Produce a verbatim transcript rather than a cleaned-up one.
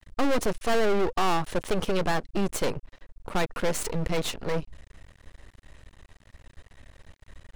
"Oh, what a fellow you are for thinking about eating," cried Chris impatiently.